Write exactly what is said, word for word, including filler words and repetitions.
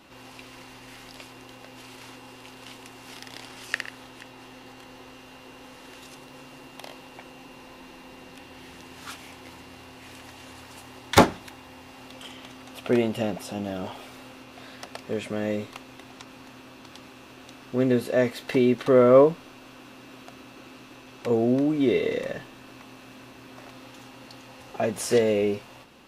It's pretty intense, I know. There's my Windows X P Pro. Oh yeah. I'd say